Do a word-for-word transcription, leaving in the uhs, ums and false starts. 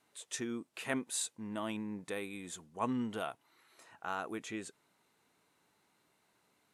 to Kemp's Nine Days Wonder, uh, which is